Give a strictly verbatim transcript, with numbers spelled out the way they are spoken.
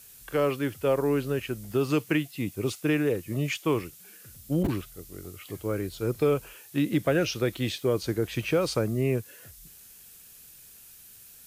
каждый второй, значит, да запретить, расстрелять, уничтожить. Ужас какой-то, что творится. Это... И, и понятно, что такие ситуации, как сейчас, они...